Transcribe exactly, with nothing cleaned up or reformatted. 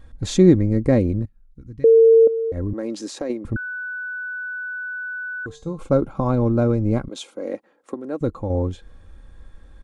assuming again that the air remains the same from will still float high or low in the atmosphere from another cause.